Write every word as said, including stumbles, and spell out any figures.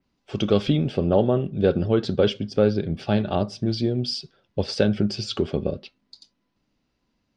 Fotografien von Naumann werden heute beispielsweise im Fine Arts Museums of San Francisco verwahrt.